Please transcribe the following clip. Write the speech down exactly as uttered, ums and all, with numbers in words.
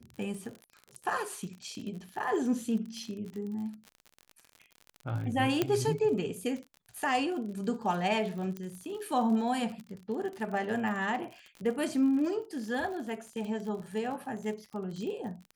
pensa, faz sentido, faz um sentido, né? Ai, Mas aí, deixa eu entender, você saiu do colégio, vamos dizer assim, formou em arquitetura, trabalhou na área, depois de muitos anos é que você resolveu fazer psicologia?